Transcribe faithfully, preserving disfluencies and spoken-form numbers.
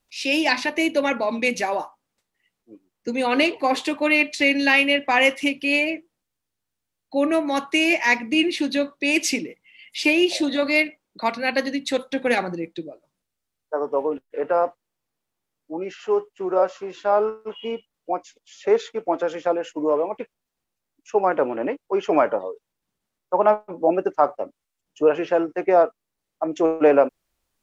সেই আশাতেই তোমার বম্বে যাওয়া। তুমি অনেক কষ্ট করে ট্রেন লাইনের পাড়ে থেকে কোনো মতে একদিন সুযোগ পেয়েছিলে, সেই সুযোগের ঘটনাটা যদি ছোট্ট করে আমাদের একটু বলো। দেখো তখন এটা উনিশশো চুরাশি সাল কি শেষ কি পঁচাশি সালে শুরু হবে, আমার ঠিক সময়টা মনে নেই, ওই সময়টা হবে। তখন আমি বম্বেতে থাকতাম, চুরাশি সাল থেকে আর আমি চলে এলাম